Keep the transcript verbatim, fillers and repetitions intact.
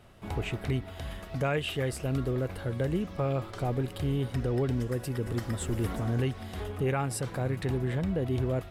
خوشي کړي. داعش یا اسلامي دولت ډلې په کابل کې د وړ میراثي د برید مسولیت منلي. ایران سرکاري ټلویزیون د دې هیواد